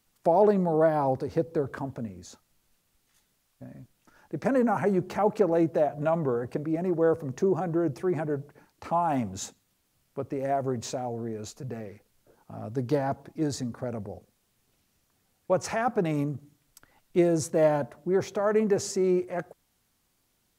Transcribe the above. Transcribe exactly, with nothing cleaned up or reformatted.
falling morale to hit their companies. Okay? Depending on how you calculate that number, it can be anywhere from two hundred, three hundred times what the average salary is today. Uh, the gap is incredible. What's happening is that we are starting to see equity